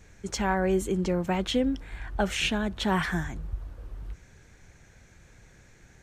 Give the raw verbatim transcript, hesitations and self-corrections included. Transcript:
Qataris in the regime of Shah Jahan.